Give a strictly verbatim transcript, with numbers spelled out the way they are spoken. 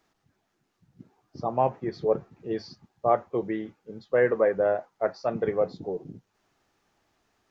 Some of his work is thought to be inspired by the Hudson River School.